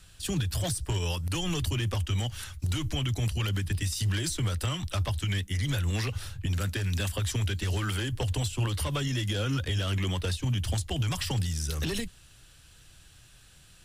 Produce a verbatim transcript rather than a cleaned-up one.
des transports. Dans notre département, deux points de contrôle avaient été ciblés ce matin, à Parthenay et Limalonge. Une vingtaine d'infractions ont été relevées, portant sur le travail illégal et la réglementation du transport de marchandises.